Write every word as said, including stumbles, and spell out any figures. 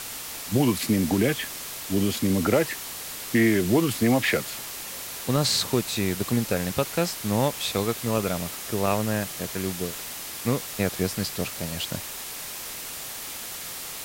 будут с ним гулять, будут с ним играть и будут с ним общаться. У нас хоть и документальный подкаст, но все как в мелодрамах. Главное — это любовь. Ну и ответственность тоже, конечно.